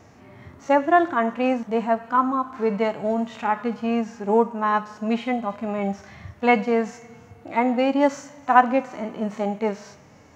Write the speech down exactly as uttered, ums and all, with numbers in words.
Several countries, they have come up with their own strategies, roadmaps, mission documents, pledges and various targets and incentives